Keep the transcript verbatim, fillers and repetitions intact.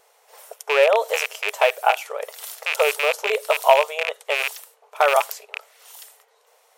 Braille is a Q-type asteroid, composed mostly of olivine and pyroxene.